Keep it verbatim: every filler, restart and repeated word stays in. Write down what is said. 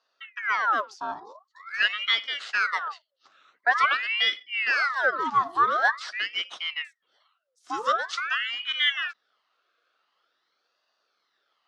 Sizin için